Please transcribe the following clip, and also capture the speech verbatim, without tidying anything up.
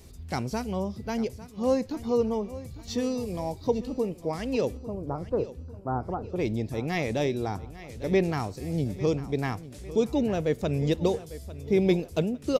cảm giác nó đa nhiệm hơi thấp hơn thôi, chứ nó không thấp hơn quá nhiều, không đáng kể. Và các bạn có thể nhìn thấy ngay ở đây là cái bên nào sẽ nhỉnh hơn bên nào. Cuối cùng là về phần nhiệt độ thì mình ấn tượng